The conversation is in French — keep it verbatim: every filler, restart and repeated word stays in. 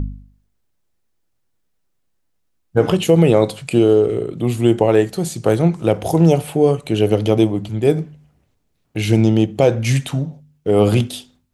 Mais après, tu vois, moi, il y a un truc euh, dont je voulais parler avec toi, c'est par exemple, la première fois que j'avais regardé Walking Dead, je n'aimais pas du tout euh, Rick.